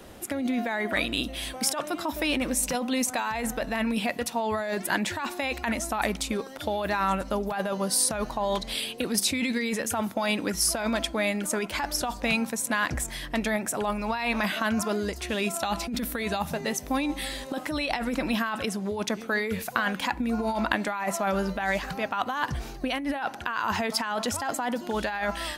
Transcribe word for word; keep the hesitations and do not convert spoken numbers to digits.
It's going to be very rainy. We stopped for coffee and it was still blue skies, but then we hit the toll roads and traffic and it started to pour down. The weather was so cold. It was two degrees at some point with so much wind, so we kept stopping for snacks and drinks along the way. My hands were literally starting to freeze off at this point. Luckily, everything we have is waterproof and kept me warm and dry, so I was very happy about that. We ended up at our hotel just outside of Bordeaux,